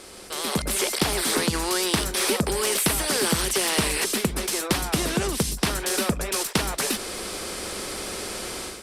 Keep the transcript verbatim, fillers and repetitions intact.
Every week with Solardo.